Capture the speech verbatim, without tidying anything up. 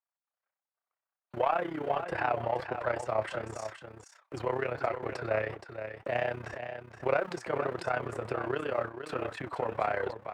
Why you want to have multiple price options is what we're going to talk about today. And and what I've discovered over time is that there really are sort of two core buyers.